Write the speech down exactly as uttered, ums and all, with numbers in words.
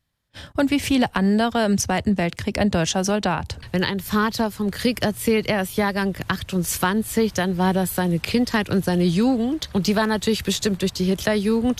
Und wie viele andere im Zweiten Weltkrieg ein deutscher Soldat. Wenn ein Vater vom Krieg erzählt, er ist Jahrgang achtundzwanzig, dann war das seine Kindheit und seine Jugend. Und die war natürlich bestimmt durch die Hitlerjugend.